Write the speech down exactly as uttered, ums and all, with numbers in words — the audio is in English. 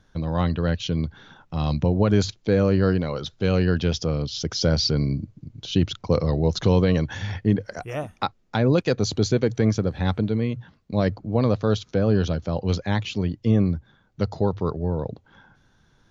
in the wrong direction. Um, but what is failure? You know, is failure just a success in sheep's clo- or wolf's clothing? And you know, yeah, I, I look at the specific things that have happened to me. Like one of the first failures I felt was actually in the corporate world.